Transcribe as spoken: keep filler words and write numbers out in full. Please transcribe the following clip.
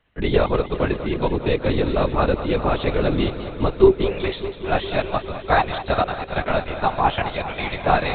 ಕನ್ನಡಿಯ ಹೊರತುಪಡಿಸಿ ಬಹುತೇಕ ಎಲ್ಲ ಭಾರತೀಯ ಭಾಷೆಗಳಲ್ಲಿ ಮತ್ತು ಇಂಗ್ಲಿಷ್, ರಷ್ಯನ್ ಮತ್ತು ಸ್ಪ್ಯಾನಿಷ್ ಚಲನಚಿತ್ರಗಳಲ್ಲಿ ಸಂಭಾಷಣೆಯನ್ನು ನೀಡಿದ್ದಾರೆ.